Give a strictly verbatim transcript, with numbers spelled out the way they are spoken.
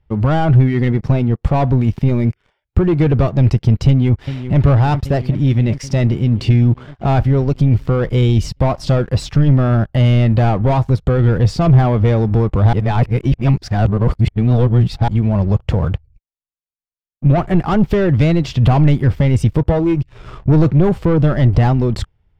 Brown, who you're going to be playing, you're probably feeling pretty good about them to continue, and perhaps that could even extend into uh, if you're looking for a spot start, a streamer, and uh, Roethlisberger is somehow available, perhaps you want to look toward. Want an unfair advantage to dominate your fantasy football league? We'll look no further and download